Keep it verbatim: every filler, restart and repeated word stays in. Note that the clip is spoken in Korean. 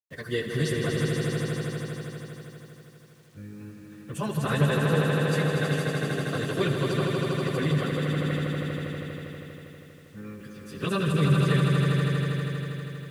약간 그게 그게 제일 맛있어요. 음, 그럼 처음부터 다 알면 되는데 지금 나는 이제 오히려 그거지만 걸리는 게 아니거든요. 음, 그치, 그치. 이런 사람들 중에 있는데